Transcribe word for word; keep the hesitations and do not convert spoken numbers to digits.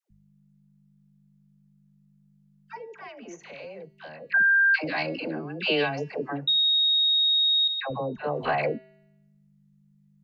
I'd probably be safe, but I, you know, would be obviously more able to like